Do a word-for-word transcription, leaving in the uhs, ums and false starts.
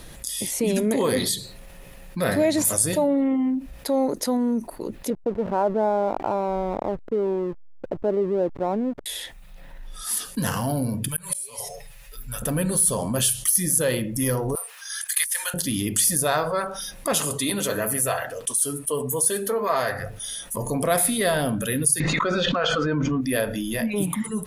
Sim, e depois, bem, tu és assim tão, tão, tão tipo agarrado a, a, aos teus aparelhos eletrónicos? Não, também não sou. Não, também não sou, mas precisei dele, fiquei sem bateria e precisava para as rotinas, olha, avisar, eu estou, vou sair do trabalho, vou comprar fiambre e não sei que coisas que nós fazemos no dia a dia. Sim. E como não